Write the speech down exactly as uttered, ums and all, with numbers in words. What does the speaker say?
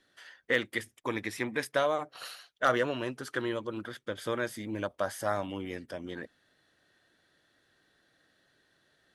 el que, con el que siempre estaba, había momentos que me iba con otras personas y me la pasaba muy bien también.